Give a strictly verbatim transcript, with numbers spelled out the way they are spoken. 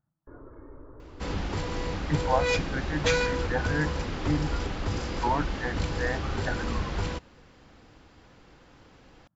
It was situated in a desert between Road and Grand Avenue.